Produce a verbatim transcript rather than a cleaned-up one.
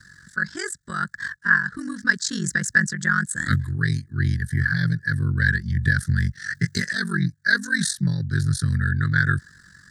for his book, uh, Who Moved My Cheese by Spencer Johnson. A great read. If you haven't ever read it, you definitely, every every small business owner, no matter